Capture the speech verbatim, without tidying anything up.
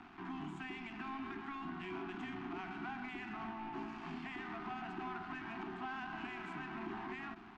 Who'll sing and don't be cruel, do the jukebox rock and roll. Everybody's gonna flip it, slide, live, slipping,